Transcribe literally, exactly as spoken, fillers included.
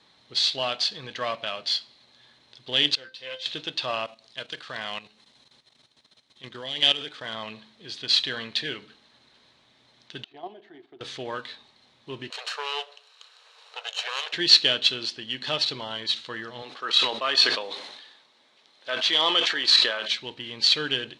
with slots in the dropouts. The blades are attached at the top at the crown, and growing out of the crown is the steering tube. The geometry for the fork will be controlled by the geometry sketches that you customized for your own personal bicycle. That geometry sketch will be inserted